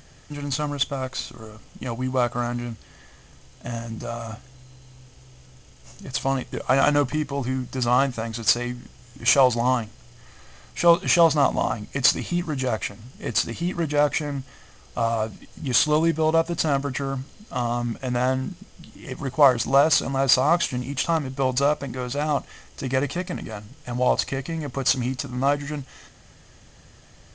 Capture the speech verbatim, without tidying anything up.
engine in some respects, or a, you know, weed whacker engine. And uh, it's funny. I, I know people who design things that say Shell's lying. Shell, Shell's not lying. It's the heat rejection. It's the heat rejection. Uh, you slowly build up the temperature, um, and then it requires less and less oxygen each time it builds up and goes out to get it kicking again. And while it's kicking, it puts some heat to the nitrogen.